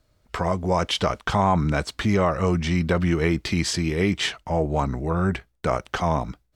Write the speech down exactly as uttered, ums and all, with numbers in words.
prog watch dot com. That's P R O G W A T C H, all one word, dot com.